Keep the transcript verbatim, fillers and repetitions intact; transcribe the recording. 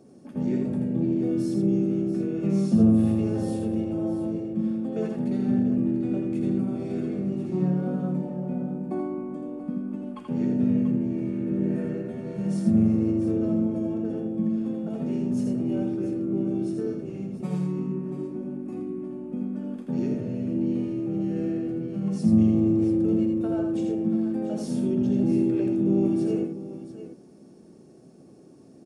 Io mio spirito e soffia su di noi, perché anche noi viviamo. Vieni, vieni, spirito d'amore, ad insegnare le cose di Dio. Vieni, vieni, spirito di pace, a suggerire le cose.